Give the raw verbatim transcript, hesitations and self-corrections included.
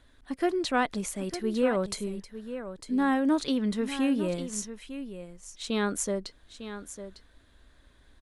I couldn't rightly say to a year or two. No, not even to a few years, she answered. She answered.